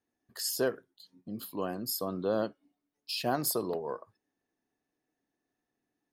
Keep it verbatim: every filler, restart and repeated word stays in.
exert influence on the chancellor.